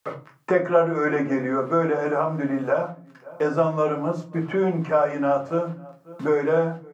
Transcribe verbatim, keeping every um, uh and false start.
Tekrar öyle geliyor. Böyle elhamdülillah ezanlarımız bütün kainatı böyle